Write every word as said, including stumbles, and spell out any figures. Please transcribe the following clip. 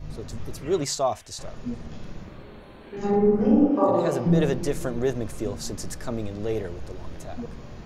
So it's, it's really soft to start with. And it has a bit of a different rhythmic feel since it's coming in later with the long attack.